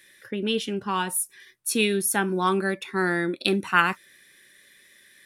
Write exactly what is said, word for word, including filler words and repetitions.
cremation costs to some longer term impact.